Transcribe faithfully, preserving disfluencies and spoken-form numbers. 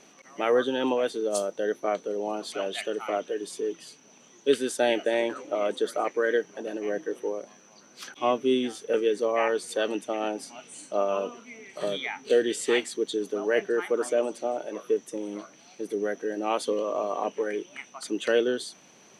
My original M O S is uh, thirty-five thirty-one slash thirty-five thirty-six. It's the same thing, uh, just operator and then a record for it. Humvees, F S Rs, seven tons, uh, uh, thirty-six, which is the record for the seven ton, and the fifteen is the record. And I also uh, operate some trailers.